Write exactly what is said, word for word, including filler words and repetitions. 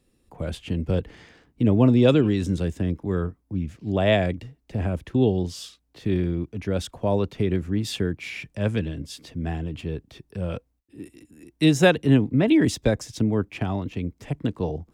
question. But, you know, one of the other reasons I think we're, we've lagged to have tools to address qualitative research evidence to manage it uh, is that in many respects, it's a more challenging technical